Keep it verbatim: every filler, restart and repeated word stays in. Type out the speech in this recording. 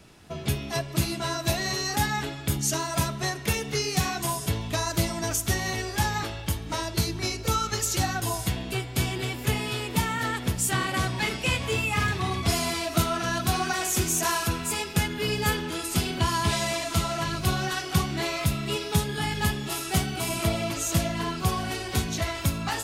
È primavera, sarà perché ti amo, cade una stella, ma dimmi dove siamo. Che te ne frega, sarà perché ti amo. E vola, vola, si sa, sempre più in alto si va. E vola, vola con me, il mondo è matto per te. Se l'amore non c'è, basta